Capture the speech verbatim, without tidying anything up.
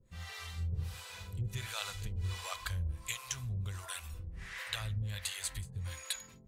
எதிர்காலத்தை உருவாக்க என்றும் உங்களுடன் டால்மியா ஜிஎஸ்பி சிமெண்ட்.